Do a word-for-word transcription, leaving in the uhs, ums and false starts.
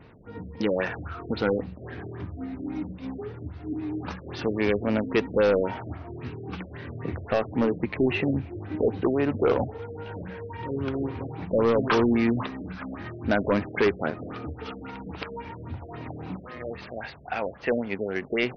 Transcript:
Yeah, sorry. So we're gonna get the TikTok notification. That's the way to go. That will avoid you not going straight pipe. I was telling you the other day,